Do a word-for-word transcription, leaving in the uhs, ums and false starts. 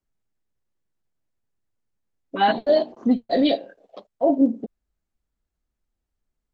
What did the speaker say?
Warte, liegt bei mir. Oh,